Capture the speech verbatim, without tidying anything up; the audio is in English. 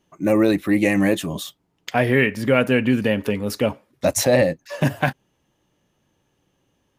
no really pregame rituals. I hear you. Just go out there and do the damn thing. Let's go. That's it.